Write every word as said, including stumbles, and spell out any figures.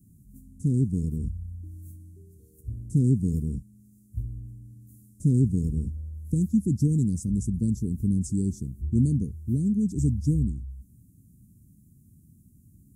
Tevere, Tevere, Tevere. Thank you for joining us on this adventure in pronunciation. Remember, language is a journey.